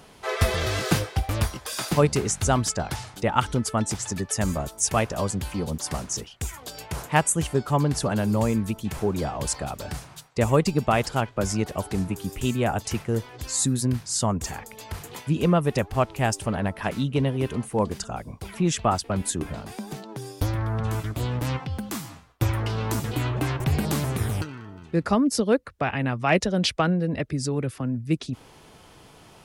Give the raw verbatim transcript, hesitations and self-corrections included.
Heute ist Samstag, der achtundzwanzigste Dezember zweitausendvierundzwanzig. Herzlich willkommen zu einer neuen Wikipedia-Ausgabe. Der heutige Beitrag basiert auf dem Wikipedia-Artikel Susan Sontag. Wie immer wird der Podcast von einer K I generiert und vorgetragen. Viel Spaß beim Zuhören. Willkommen zurück bei einer weiteren spannenden Episode von Wiki.